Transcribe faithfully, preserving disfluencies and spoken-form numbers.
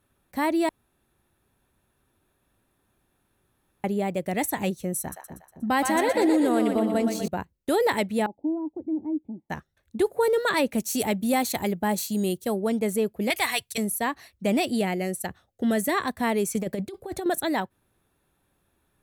kariya kariya daga rasa aikinsa. Ba tare da nuna wani bambanci ba, dole a biya kowa kuɗin aikinsa. Duk wani ma'aikaci a biya shi albashi mai kyau wanda zai kula da haƙƙinsa da na iyalansa, kuma za a kare su daga duk wata matsala.